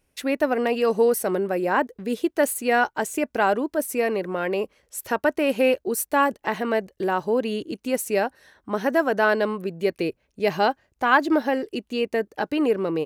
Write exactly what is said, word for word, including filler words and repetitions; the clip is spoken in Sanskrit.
श्वेतवर्णयोः समन्वयाद् विहितस्य अस्य प्रारूपस्य निर्माणे स्थपतेः उस्ताद् अहमद् लाहोरी इत्यस्य महदवदानं विद्यते, यः ताज्महल् इत्येतत् अपि निर्ममे।